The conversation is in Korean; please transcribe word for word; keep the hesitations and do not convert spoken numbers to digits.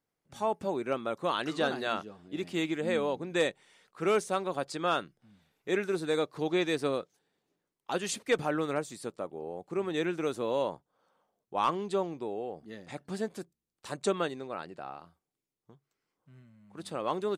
파업하고 이러란 말 그건 아니지 그건 않냐 아니죠. 이렇게 예. 얘기를 해요. 음. 근데 그럴싸한 것 같지만 음. 예를 들어서 내가 거기에 대해서 아주 쉽게 반론을 할 수 있었다고. 그러면 예를 들어서 왕정도 예. 백 퍼센트 단점만 있는 건 아니다. 어? 음. 그렇잖아. 왕정도